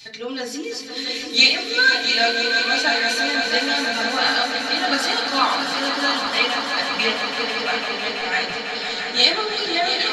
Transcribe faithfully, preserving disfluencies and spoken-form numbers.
شكلهم لذيذ، يا إما لو مثلًا حسينا الدنيا مزنوقة أوي كبيرة، بس هي قاعة كده كده الدايرة بتبقى كبيرة كده كده بتبقى كبيرة عادي، يا إما ممكن نعمل